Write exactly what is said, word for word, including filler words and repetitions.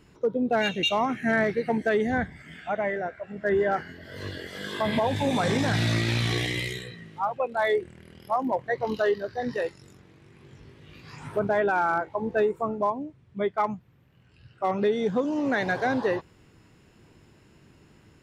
Của chúng ta thì có hai cái công ty ha. Ở đây là công ty phân bón Phú Mỹ nè. Ở bên đây có một cái công ty nữa các anh chị. Bên đây là công ty phân bón Mekong. Còn đi hướng này nè các anh chị,